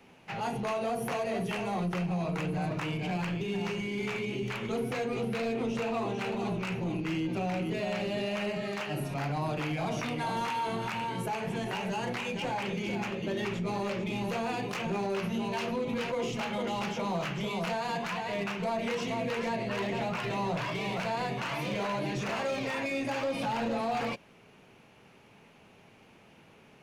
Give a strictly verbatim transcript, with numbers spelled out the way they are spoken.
از بالا سر جنازه ها گذر می‌کردی، دو سه روز به روشه ها نماز می‌خوندی تازه، از فراریاشونم صرف نظر می‌کردی، به اجبار می‌زد راضی نبود به کشتن و ناچار می‌زد، انگار یه شیر به گله کفدار می‌زد، یادش رو نمی‌زد و سردار